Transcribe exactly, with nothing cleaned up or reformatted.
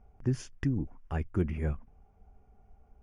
This too I could hear.